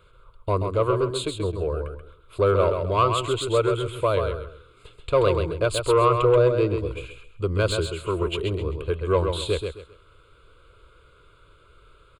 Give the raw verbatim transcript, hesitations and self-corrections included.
On the government signal board flared out monstrous letters of fire, telling in Esperanto and English the message for which England had grown sick.